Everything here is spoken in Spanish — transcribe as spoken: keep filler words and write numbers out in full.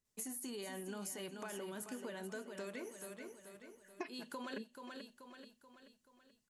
existirían, no sé, palomas que fueran doctores. Y como, y como, y como, y como, y como,